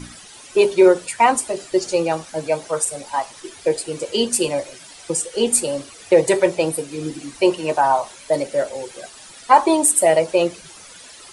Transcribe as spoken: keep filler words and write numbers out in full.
if you're transitioning young, a young person at thirteen to eighteen or close to eighteen, there are different things that you need to be thinking about than if they're older. That being said, I think